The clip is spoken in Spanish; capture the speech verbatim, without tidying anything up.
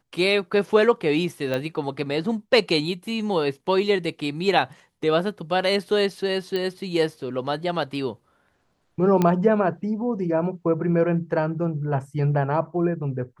¿Qué, qué fue lo que viste? Así como que me des un pequeñísimo spoiler de que, mira, te vas a topar esto, esto, esto, esto y esto, lo más llamativo. Bueno, lo más llamativo, digamos, fue primero entrando en la hacienda Nápoles, donde